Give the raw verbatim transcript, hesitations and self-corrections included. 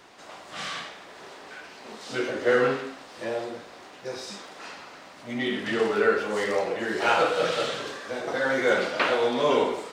Mister Chairman? And yes. You need to be over there so we can all hear you. Very good. I will move